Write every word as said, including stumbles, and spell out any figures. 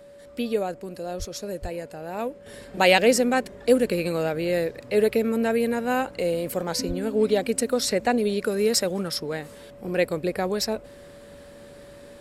Pilo bat punto dauz oso detaiata dau, baina gehien bat eurek egingo da bie, eurek emon da biena da e, informazioa guk jakitzeko zetan ibiliko die segun osue. Hombre, komplikau eza,